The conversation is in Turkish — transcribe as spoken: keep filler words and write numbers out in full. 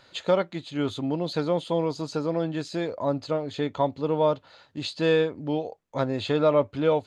çıkarak geçiriyorsun. Bunun sezon sonrası, sezon öncesi antren şey kampları var. İşte bu hani şeyler var, playoff